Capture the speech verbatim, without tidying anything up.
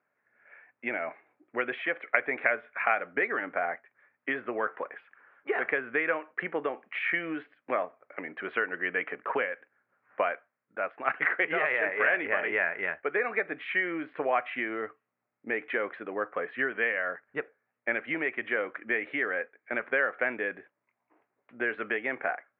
you know, where the shift, I think, has had a bigger impact is the workplace. Yeah. Because they don't, people don't choose, well, I mean, to a certain degree, they could quit, but that's not a great yeah, option yeah, for yeah, anybody. Yeah, yeah, yeah. But they don't get to choose to watch you make jokes at the workplace. You're there. Yep. And if you make a joke, they hear it. And if they're offended, there's a big impact.